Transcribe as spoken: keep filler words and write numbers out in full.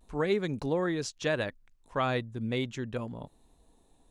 "Brave and glorious Jeddak," cried the major domo.